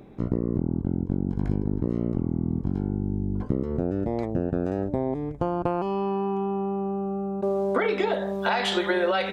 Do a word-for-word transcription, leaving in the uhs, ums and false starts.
Pretty good. I actually really like it.